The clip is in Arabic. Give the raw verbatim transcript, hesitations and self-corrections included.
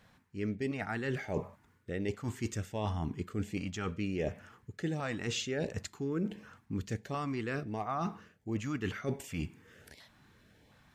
ينبني على الحب، لأن يكون في تفاهم، يكون في إيجابية، وكل هاي الأشياء تكون متكاملة مع وجود الحب فيه.